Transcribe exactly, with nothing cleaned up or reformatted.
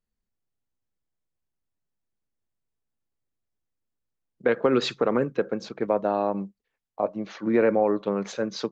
Beh, quello sicuramente penso che vada mh, ad influire molto, nel senso